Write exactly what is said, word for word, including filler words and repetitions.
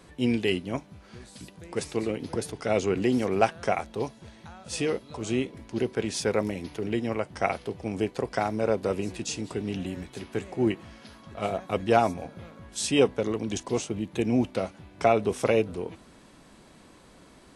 in legno, questo, in questo caso è legno laccato, sia così pure per il serramento, in legno laccato con vetrocamera da venticinque millimetri, per cui eh, abbiamo sia per un discorso di tenuta caldo-freddo